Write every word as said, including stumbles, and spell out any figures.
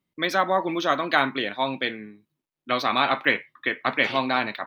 ไม่ทราบว่าคุณผู้ชายต้องการเปลี่ยนห้องเป็นเราสามารถอัปเกรดเก็บอัปเกรดห้องได้นะครับ